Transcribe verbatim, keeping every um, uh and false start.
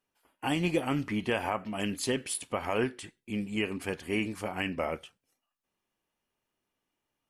Einige Anbieter haben einen Selbstbehalt in ihren Verträgen vereinbart.